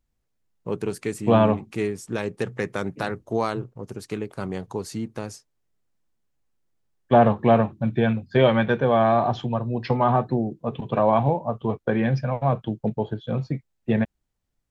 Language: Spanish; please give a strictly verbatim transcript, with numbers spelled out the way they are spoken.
otros que sí, Claro. que es- la interpretan tal cual, otros que le cambian cositas. Claro, claro, entiendo. Sí, obviamente te va a sumar mucho más a tu, a tu trabajo, a tu experiencia, ¿no? A tu composición, si tienes